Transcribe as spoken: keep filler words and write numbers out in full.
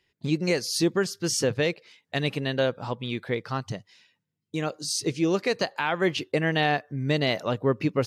You can get super specific and it can end up helping you create content. You know, if you look at the average internet minute, like where people are